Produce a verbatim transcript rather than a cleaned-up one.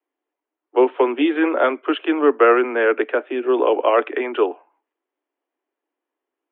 Both von Wiesin and Pushkin were buried near the Cathedral of Archangel.